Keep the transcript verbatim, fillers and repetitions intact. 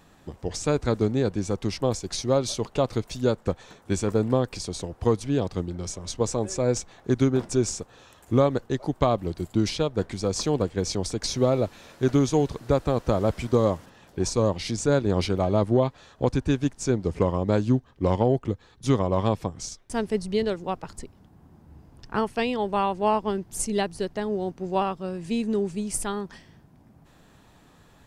pour s'être adonné à des attouchements sexuels sur quatre fillettes, des événements qui se sont produits entre mille neuf cent soixante-seize et deux mille dix. L'homme est coupable de deux chefs d'accusation d'agression sexuelle et deux autres d'attentat à la pudeur. Les sœurs Gisèle et Angela Lavoie ont été victimes de Florent Mailloux, leur oncle, durant leur enfance. Ça me fait du bien de le voir partir. Enfin, on va avoir un petit laps de temps où on va pouvoir vivre nos vies sans